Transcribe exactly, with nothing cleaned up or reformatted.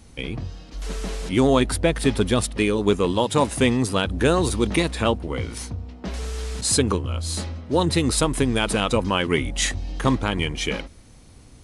You're expected to just deal with a lot of things that girls would get help with. Singleness. Wanting something that's out of my reach. Companionship.